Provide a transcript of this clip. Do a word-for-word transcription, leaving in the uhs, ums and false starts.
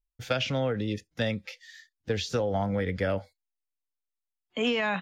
professional, or do you think there's still a long way to go? Yeah,